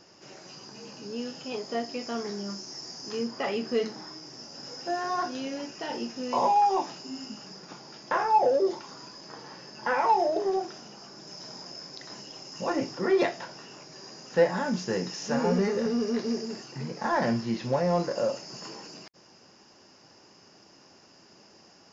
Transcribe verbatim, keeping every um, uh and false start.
You can't suck your thumb in you. You thought you could. Uh, you thought you could. Oh! Ow! Ow! What a grip! See, I'm so excited. I am just wound up.